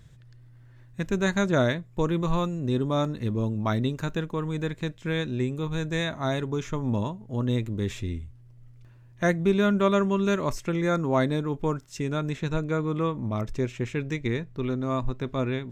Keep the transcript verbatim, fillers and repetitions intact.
এতে দেখা যায় পরিবহন, নির্মাণ এবং মাইনিং খাতের কর্মীদের ক্ষেত্রে লিঙ্গভেদে আয়ের বৈষম্য অনেক বেশি। এক বিলিয়ন ডলার মূল্যের অস্ট্রেলিয়ান ওয়াইনের উপর চীনা নিষেধাজ্ঞাগুলো মার্চের শেষের দিকে তুলে নেওয়া হতে পারে